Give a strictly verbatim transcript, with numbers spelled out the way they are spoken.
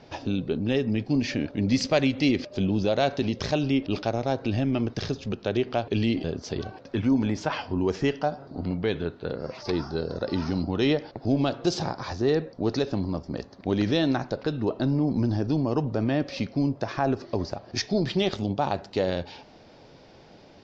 البلاد ما يكونش اون ديسباريتي في الوزارات اللي تخلي القرارات الهامه ما تتخذش بالطريقه اللي تصير. اليوم اللي صح الوثيقه ومبادره السيد رئيس الجمهوريه هما تسعه احزاب وثلاثه منظمات، ولذا نعتقد وانه من هذوما ربما باش يكون تحالف اوسع. شكون باش ناخذوا من بعد ك